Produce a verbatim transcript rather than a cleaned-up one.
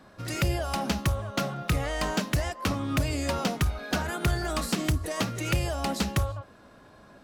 Tío, quédate conmigo para amarnos sin testigos.